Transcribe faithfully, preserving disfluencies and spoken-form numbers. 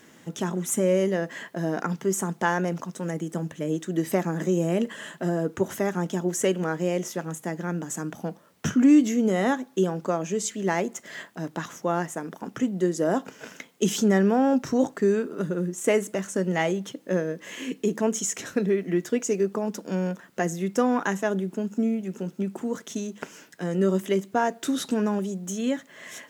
un carrousel euh, un peu sympa, même quand on a des templates, ou de faire un réel. Euh, pour faire un carrousel ou un réel sur Instagram, ben, ça me prend plus d'une heure, et encore je suis light, euh, parfois ça me prend plus de deux heures, et finalement pour que euh, seize personnes like, euh, et quand il se... le, le truc c'est que quand on passe du temps à faire du contenu, du contenu court qui euh, ne reflète pas tout ce qu'on a envie de dire,